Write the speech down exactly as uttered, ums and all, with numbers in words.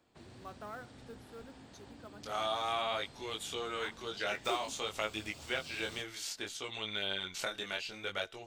moteur pis tout ça, là, puis checker comment ça Ah, va. Écoute, ça, là, écoute, j'adore ça, faire des découvertes. J'ai jamais visité ça, moi, une, une salle des machines de bateau.